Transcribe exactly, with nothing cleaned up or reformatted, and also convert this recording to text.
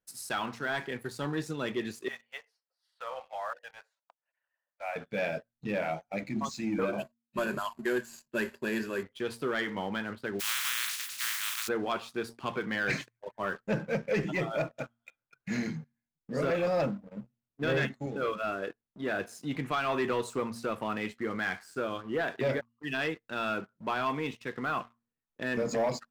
soundtrack, and for some reason, like it just it hits so hard, and it's. I bet. Yeah, I can see that. But an Goats like plays like just the right moment. I'm just like, I watched this puppet marriage fall apart. Yeah. Uh, right so, on. Man. No, Very no. Cool. So uh, yeah, it's you can find all the Adult Swim stuff on H B O Max. So yeah, if yeah. you got a free night, uh, by all means check them out. And that's awesome.